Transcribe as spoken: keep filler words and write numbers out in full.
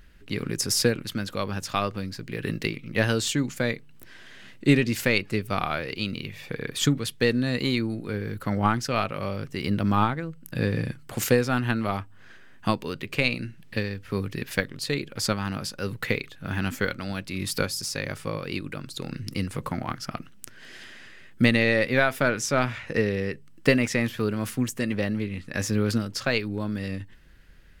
Det giver jo lidt sig selv, hvis man skal op og have tredive point, så bliver det en del. Jeg havde syv fag. Et af de fag, det var egentlig øh, super spændende, E U, øh, konkurrenceret og det indre marked. Øh, professoren, han var, han var både dekan øh, på det fakultet, og så var han også advokat, og han har ført nogle af de største sager for E U-domstolen inden for konkurrenceretten. Men øh, i hvert fald så, øh, den eksamensperiode, den var fuldstændig vanvittig. Altså det var sådan noget tre uger med